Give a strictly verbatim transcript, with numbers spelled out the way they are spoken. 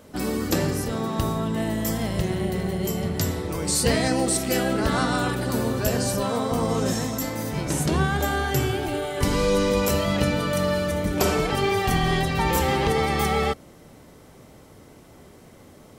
Noi siamo che un arco del sole.